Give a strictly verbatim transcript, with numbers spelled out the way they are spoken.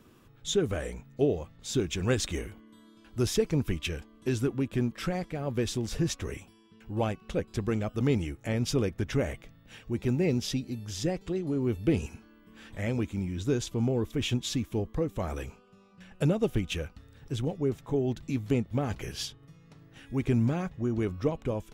surveying or search and rescue. The second feature is that we can track our vessel's history. Right-click to bring up the menu and select the track. We can then see exactly where we've been, and we can use this for more efficient seafloor profiling. Another feature is what we've called event markers. We can mark where we've dropped off